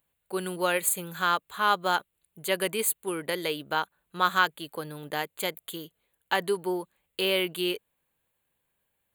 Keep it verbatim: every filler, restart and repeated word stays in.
ꯀꯨꯟꯋꯔ ꯁꯤꯡꯍ ꯐꯥꯕ ꯖꯒꯗꯤꯁꯄꯨꯔꯗ ꯂꯩꯕ ꯃꯍꯥꯛꯀꯤ ꯀꯣꯅꯨꯡꯗ ꯆꯠꯈꯤ, ꯑꯗꯨꯕꯨ ꯑꯦꯔꯒꯤ